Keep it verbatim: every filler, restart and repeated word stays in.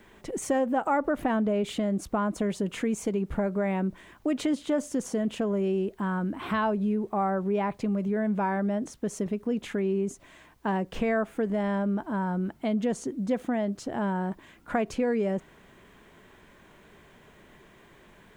So the Arbor Foundation sponsors a Tree City program, which is just essentially um, how you are reacting with your environment, specifically trees, uh, care for them, um, and just different uh, criteria.